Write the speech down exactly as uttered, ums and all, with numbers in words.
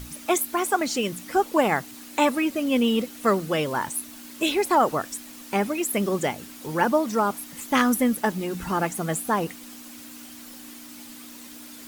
espresso machines, cookware, everything you need for way less. Here's how it works. Every single day, Rebel drops thousands of new products on the site